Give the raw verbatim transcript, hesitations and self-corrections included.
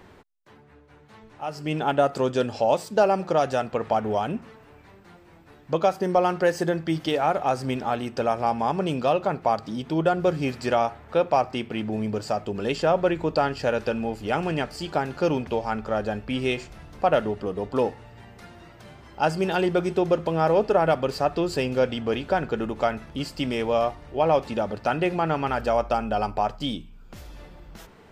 Azmin ada Trojan Horse dalam kerajaan perpaduan. Bekas timbalan Presiden P K R Azmin Ali telah lama meninggalkan parti itu dan berhijrah ke Parti Pribumi Bersatu Malaysia berikutan Sheraton Move yang menyaksikan keruntuhan kerajaan P H pada dua ribu dua puluh. Azmin Ali begitu berpengaruh terhadap Bersatu sehingga diberikan kedudukan istimewa walau tidak bertanding mana-mana jawatan dalam parti.